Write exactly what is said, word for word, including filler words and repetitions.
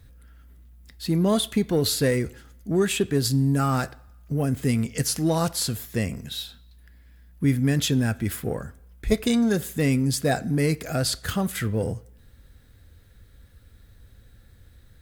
See, most people say worship is not one thing. It's lots of things. We've mentioned that before. Picking the things that make us comfortable